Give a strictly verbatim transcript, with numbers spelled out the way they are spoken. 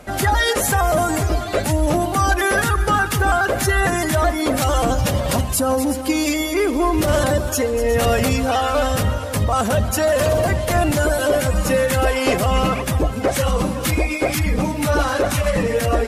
चौकी हुमाचे आईहा पहचे के नाचे आईहा चौकी हुमाचे